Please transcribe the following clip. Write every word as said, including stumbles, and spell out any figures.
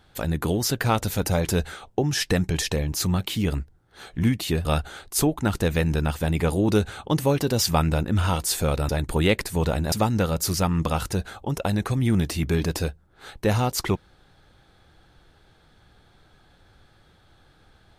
auf eine große Karte verteilte, um Stempelstellen zu markieren. Lütje zog nach der Wende nach Wernigerode und wollte das Wandern im Harz fördern. Sein Projekt wurde ein Wanderer zusammenbrachte und eine Community bildete. Der Harzclub